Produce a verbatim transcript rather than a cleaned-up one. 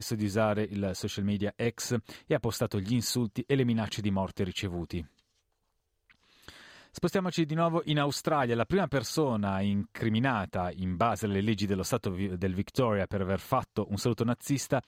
di usare il social media X e ha postato gli insulti e le minacce di morte ricevuti. Spostiamoci di nuovo in Australia. La prima persona incriminata in base alle leggi dello Stato del Victoria per aver fatto un saluto nazista